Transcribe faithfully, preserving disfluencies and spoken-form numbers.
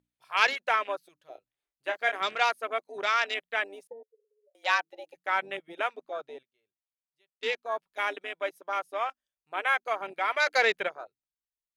भारी तामस उठल जखन हमरा सभक उड़ान एकटा निश्चित यात्रीक कारणे विलम्ब कऽ देल गेल जे टेक ऑफ काल में बैसबा सँ मना कऽ हंगामा करैत रहल।